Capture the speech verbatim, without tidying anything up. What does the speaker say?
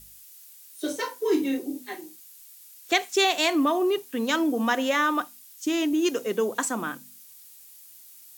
so sappo e dow ubbani chrétien en mawnittu ñalngu Mariama ceeniiɗo e dow asaman